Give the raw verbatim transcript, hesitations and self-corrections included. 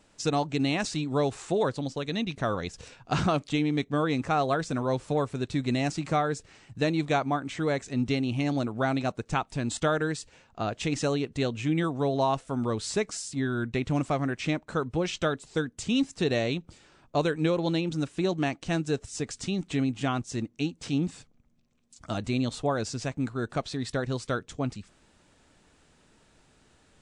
All Ganassi, row four. It's almost like an IndyCar race. Uh, Jamie McMurray and Kyle Larson in row four for the two Ganassi cars. Then you've got Martin Truex and Denny Hamlin rounding out the top ten starters. Uh, Chase Elliott, Dale Junior roll off from row six. Your Daytona five hundred champ Kurt Busch starts thirteenth today. Other notable names in the field, Matt Kenseth, sixteenth. Jimmy Johnson, eighteenth. Uh, Daniel Suarez, his second career Cup Series start. He'll start twenty-fourth.